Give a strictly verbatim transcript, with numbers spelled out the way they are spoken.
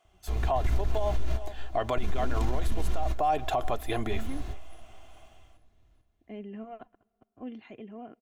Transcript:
some college football. Our buddy Gardner Royce will stop by to talk about the N B A. اللي هو قول الحقيقة اللي هو